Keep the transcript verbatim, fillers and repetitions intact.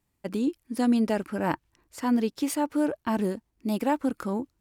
जमीन्दारफोरा सानरिखिसाफोर आरो नेग्राफोरखौ